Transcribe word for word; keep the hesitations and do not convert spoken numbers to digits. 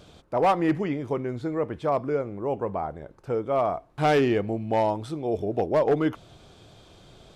แต่ว่ามีผู้หญิงอีกคนหนึ่งซึ่งรับผิดชอบเรื่องโรคระบาดเนี่ยเธอก็ให้มุมมองซึ่งโอ้โหบอกว่าโอมิ